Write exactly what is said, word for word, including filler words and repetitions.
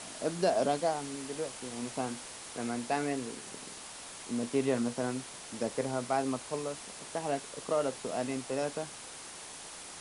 ابدأ راجع من دلوقتي، يعني مثلا لما تعمل الماتيريال مثلا تذاكرها، بعد ما تخلص افتح لك اقرأ لك سؤالين ثلاثة